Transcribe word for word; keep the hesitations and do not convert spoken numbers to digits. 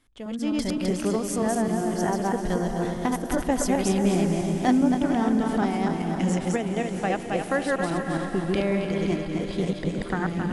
Jonesy took his little snub nose out of the pillow as the professor came in and looked around defiantly as if ready to fight the first one who dared to hint that he had been crying.